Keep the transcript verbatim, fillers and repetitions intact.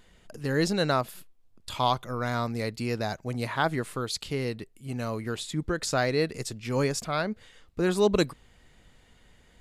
there isn't enough talk around the idea that when you have your first kid, you know, you're super excited. It's a joyous time, but there's a little bit of